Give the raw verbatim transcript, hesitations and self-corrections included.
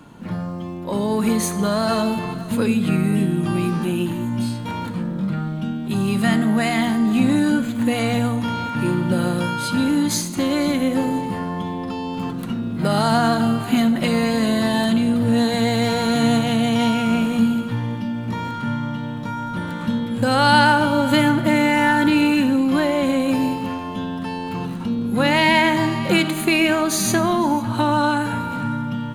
Oh, his love for you remains. Even when you fail, he loves you still. Love him anyway. Love him anyway. When it feels so hard,